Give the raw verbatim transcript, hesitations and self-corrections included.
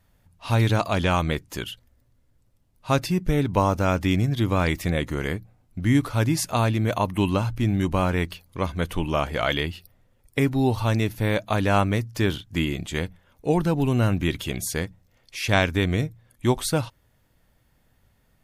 hayra alamettir. Hatip el-Bağdadi'nin rivayetine göre, büyük hadis alimi Abdullah bin Mübarek rahmetullahi aleyh, Ebu Hanife alamettir deyince, orada bulunan bir kimse, şerde mi yoksa